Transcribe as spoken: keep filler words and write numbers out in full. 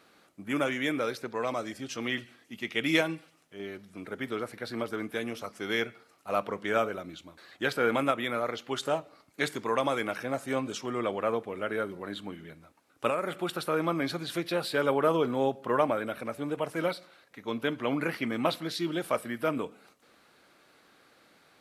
de una vivienda de este programa, dieciocho mil, y que querían, eh, repito, desde hace casi más de veinte años, acceder a la propiedad de la misma. Y a esta demanda viene a dar respuesta este programa de enajenación de suelo elaborado por el área de urbanismo y vivienda. Para dar respuesta a esta demanda insatisfecha, se ha elaborado el nuevo programa de enajenación de parcelas que contempla un régimen más flexible, facilitando